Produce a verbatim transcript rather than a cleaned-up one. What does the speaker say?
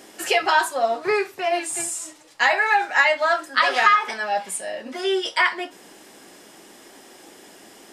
It's Kim Possible. Rufus. I remember. I loved the I rap had, in the episode. They at Mc.